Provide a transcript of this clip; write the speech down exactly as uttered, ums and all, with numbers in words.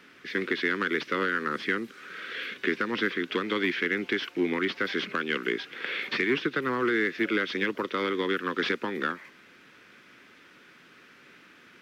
que se llama El Estado de la Nación, que estamos efectuando diferentes humoristas españoles. ¿Sería usted tan amable de decirle al señor portavoz del Gobierno que se ponga?